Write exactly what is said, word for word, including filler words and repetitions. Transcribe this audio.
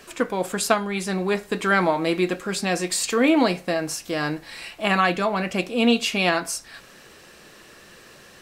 comfortable for some reason with the Dremel. Maybe the person has extremely thin skin and I don't want to take any chance